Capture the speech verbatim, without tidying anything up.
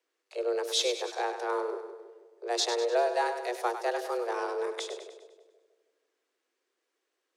כאילו נפשית אחרי הטראומה, ושאני לא יודעת איפה הטלפון והארנק שלי.